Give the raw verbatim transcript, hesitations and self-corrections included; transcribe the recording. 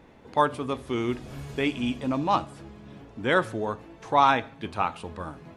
parts of the food they eat in a month. Therefore, try Detoxil Burn.